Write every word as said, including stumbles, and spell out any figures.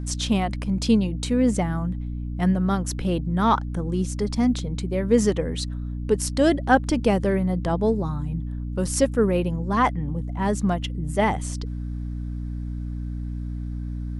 Its chant continued to resound, and the monks paid not the least attention to their visitors, but stood up together in a double line, vociferating Latin with as much zest